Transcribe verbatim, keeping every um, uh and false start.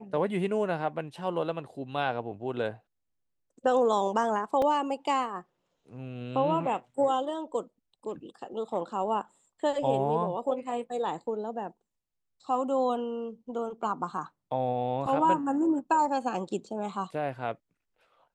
แต่ว่าอยู่ที่นู่นนะครับมันเช่ารถแล้วมันคุ้มมากครับผมพูดเลยต้องลองบ้างละเพราะว่าไม่กล้าอืเพราะว่าแบบมกลัวเรื่องกฎกฎของเขาอ่ะเคยอ๋อเห็นมีบอกว่าคนไทยไปหลายคนแล้วแบบเขาโดนโดนปรับอะค่ะอ๋อเพราะว่าครับมันมันไม่มีป้ายภาษาอังกฤษใช่ไหมคะ ใช่ครับ